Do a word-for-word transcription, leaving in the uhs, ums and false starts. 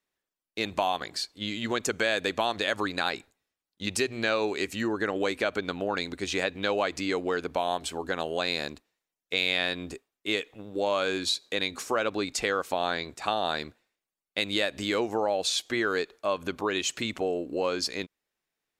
in bombings. You, you went to bed. They bombed every night. You didn't know if you were going to wake up in the morning because you had no idea where the bombs were going to land. And it was an incredibly terrifying time. And yet the overall spirit of the British people was in